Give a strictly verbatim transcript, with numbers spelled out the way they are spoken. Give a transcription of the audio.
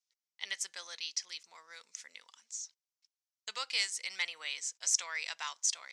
and its ability to leave more room for nuance. The book is, in many ways, a story about story.